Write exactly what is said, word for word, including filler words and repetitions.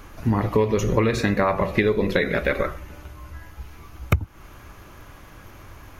Marcó dos goles en cada partido contra Inglaterra.